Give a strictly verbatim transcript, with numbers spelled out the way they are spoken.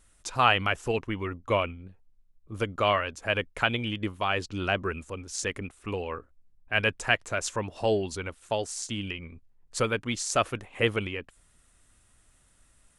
time I thought we were gone. The guards had a cunningly devised labyrinth on the second floor, and attacked us from holes in a false ceiling, so that we suffered heavily at